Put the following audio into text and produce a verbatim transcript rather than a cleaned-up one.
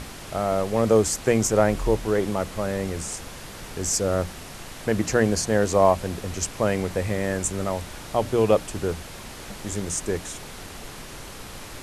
Uh, one of those things that I incorporate in my playing is is uh, maybe turning the snares off and, and just playing with the hands, and then I'll I'll build up to the using the sticks.